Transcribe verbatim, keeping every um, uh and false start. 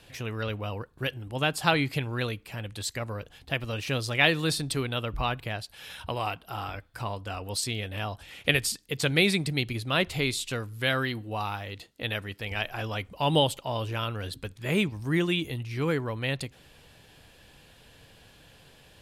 actually really well written. Well, that's how you can really kind of discover a type of those shows. Like I listen to another podcast a lot uh, called uh, We'll See You in Hell. And it's it's amazing to me because my tastes are very wide in everything. I, I like almost all genres, but they really enjoy romantic.